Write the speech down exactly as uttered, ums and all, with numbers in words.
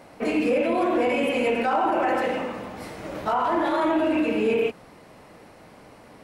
ஏதோ ஒரு வேலையை செய்யறதுக்காக படைச்சிருக்கோம். ஆக நான் அனுபவிக்கிறேன்.